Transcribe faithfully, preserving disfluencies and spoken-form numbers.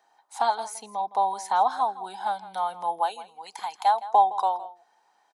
法律事務部稍後會向內務委員會提交報告。